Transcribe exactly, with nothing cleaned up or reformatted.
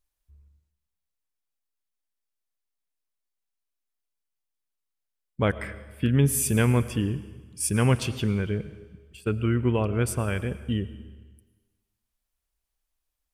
Bak, filmin sinematiği, sinema çekimleri, işte duygular vesaire iyi.